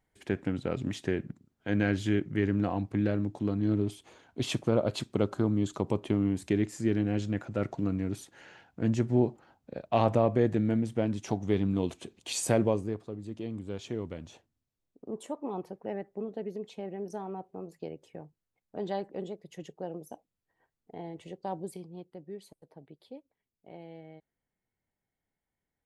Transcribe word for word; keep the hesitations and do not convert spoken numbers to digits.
tespit etmemiz lazım. İşte enerji verimli ampuller mi kullanıyoruz? Işıkları açık bırakıyor muyuz, kapatıyor muyuz? Gereksiz yere enerji ne kadar kullanıyoruz? Önce bu e, adabı edinmemiz bence çok verimli olur. Kişisel bazda yapılabilecek en güzel şey o bence. Çok mantıklı. Evet, bunu da bizim çevremize anlatmamız gerekiyor. Öncelikle, öncelikle çocuklarımıza. Ee, çocuklar bu zihniyette büyürse tabii ki ee,